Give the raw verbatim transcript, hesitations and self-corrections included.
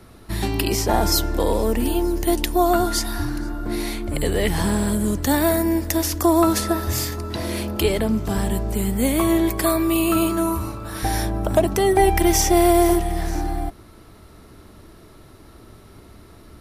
Quizás por impetuosa he dejado tantas cosas que eran parte del camino, parte de crecer.